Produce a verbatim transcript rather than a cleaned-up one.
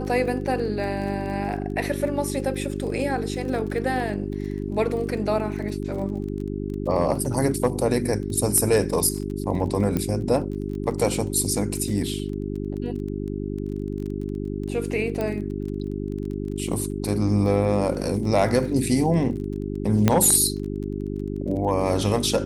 طيب انت ال- اخر فيلم مصري طب شفته ايه علشان لو كده برضو ممكن ندور على حاجة شبهه. آه آخر حاجة اتفرجت عليها كانت مسلسلات أصلا في رمضان اللي فات ده. اتفرجت على شوية مسلسلات كتير. مم. شفت ايه طيب؟ شفت ال- اللي عجبني فيهم النص وأشغال شقة.